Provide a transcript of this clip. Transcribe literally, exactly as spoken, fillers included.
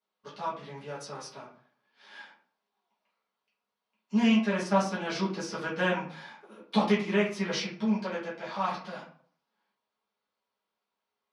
purtabil în viața asta. Ne-a interesat să ne ajute să vedem toate direcțiile și punctele de pe hartă.